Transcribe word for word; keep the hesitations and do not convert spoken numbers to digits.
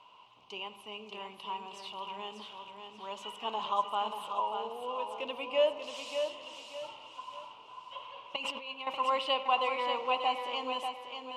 dancing during time as children. Marissa's going to help us. Oh, it's going to be good. It's going to be good. Thanks for being here for worship, whether you're with us in this